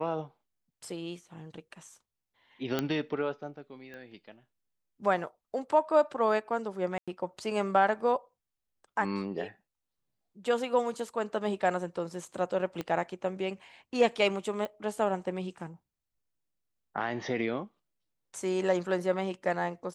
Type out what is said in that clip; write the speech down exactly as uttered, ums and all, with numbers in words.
probado. Sí, saben ricas. ¿Y dónde pruebas tanta comida mexicana? Bueno, un poco probé cuando fui a México. Sin embargo, aquí Mm, ya. yo sigo muchas cuentas mexicanas, entonces trato de replicar aquí también. Y aquí hay mucho me- restaurante mexicano. Ah, ¿en serio? Sí, la influencia mexicana en